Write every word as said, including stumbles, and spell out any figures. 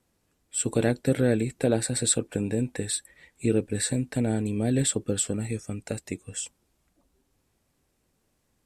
Su carácter realista las hace sorprendentes y representan a animales o personajes fantásticos.